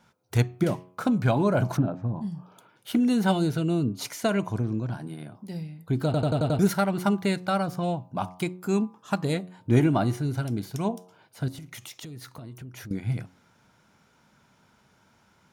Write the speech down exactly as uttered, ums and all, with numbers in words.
대병, 큰 병을 앓고 나서 음. 힘든 상황에서는 식사를 거르는 건 아니에요. 네. 그러니까 그 사람 상태에 따라서 맞게끔 하되 뇌를 많이 쓰는 사람일수록 사실 규칙적인 습관이 좀 중요해요.